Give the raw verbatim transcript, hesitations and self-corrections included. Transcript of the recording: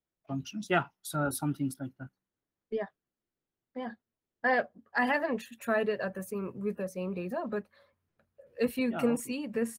functions. Yeah, so some things like that. Yeah, yeah. Uh, I haven't tried it at the same with the same data, but if you yeah, can okay. see this